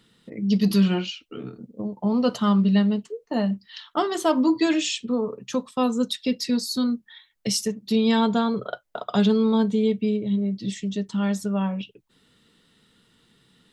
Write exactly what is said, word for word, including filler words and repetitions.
gibi durur. Onu da tam bilemedim de. Ama mesela bu görüş, bu çok fazla tüketiyorsun, işte dünyadan arınma diye bir hani düşünce tarzı var.